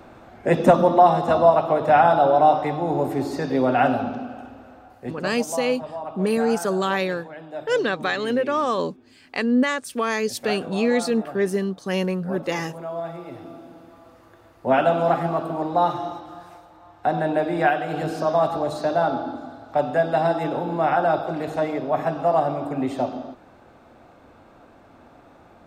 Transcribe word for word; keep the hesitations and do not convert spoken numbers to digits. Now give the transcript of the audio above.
اتقوا الله تبارك وتعالى وراقبوه في السر والعلن. When I say Mary's a liar, I'm not violent at all. And that's why I spent years in prison planning her death. واعلموا رحمكم الله أن النبي عليه الصلاة والسلام قد دل هذه الأمة على كل خير وحذرها من كل شر.